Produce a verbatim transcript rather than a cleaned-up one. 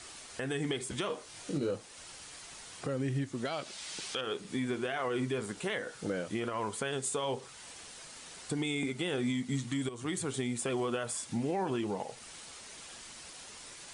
and then he makes the joke. Yeah. Apparently he forgot. Uh, either that or he doesn't care. Yeah. You know what I'm saying? So, to me, again, you, you do those research and you say, well, that's morally wrong.